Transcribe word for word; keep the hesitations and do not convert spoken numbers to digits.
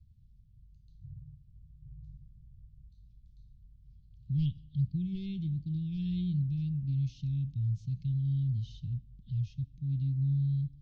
Oui, un collier, des boucles d'oreilles, une bague, des écharpes, un sac à main, des chapeaux, un chapeau et des gants.